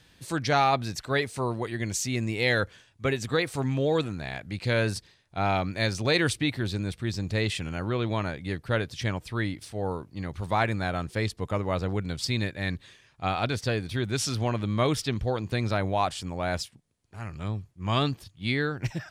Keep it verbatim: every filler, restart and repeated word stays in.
for jobs. It's great for what you're going to see in the air, but it's great for more than that because um, as later speakers in this presentation, and I really want to give credit to Channel three for, you know, providing that on Facebook. Otherwise, I wouldn't have seen it. And uh, I'll just tell you the truth. This is one of the most important things I watched in the last, I don't know, month, year,